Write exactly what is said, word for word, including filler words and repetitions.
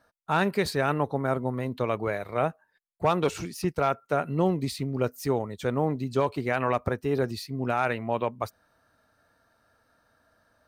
anche se hanno come argomento la guerra, quando si tratta non di simulazioni, cioè non di giochi che hanno la pretesa di simulare in modo abbastanza